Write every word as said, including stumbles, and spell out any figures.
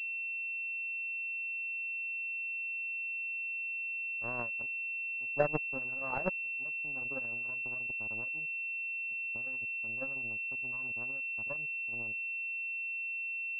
اه. لا بص، يعني انا عارف نفس الموضوع، يعني انا برضه والدي كهربائي. كان كان دايما لما بتيجي معاهم صغير شغال شغلانه،